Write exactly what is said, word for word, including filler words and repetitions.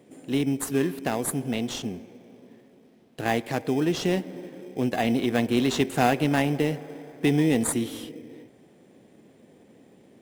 leben zwölftausend Menschen, drei katholische und eine evangelische Pfarrgemeinde bemühen sich,